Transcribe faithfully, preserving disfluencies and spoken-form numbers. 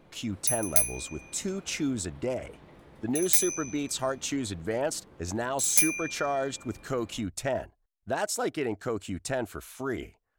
Q ten levels with two chews a day. The new SuperBeets Heart Chews Advanced is now supercharged with Co Q ten. That's like getting Co Q ten for free.